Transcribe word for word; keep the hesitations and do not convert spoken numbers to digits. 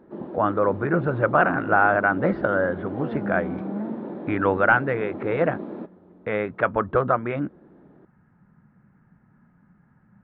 cuando los Beatles se separan, la grandeza de su música y, y lo grande que, que era, eh, que aportó también